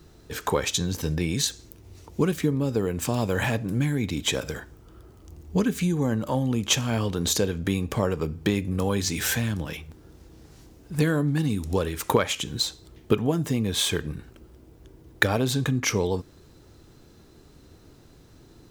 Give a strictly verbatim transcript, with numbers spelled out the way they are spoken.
If questions than these, what if your mother and father hadn't married each other? What if you were an only child instead of being part of a big, noisy family? There are many what-if questions, but one thing is certain. God is in control of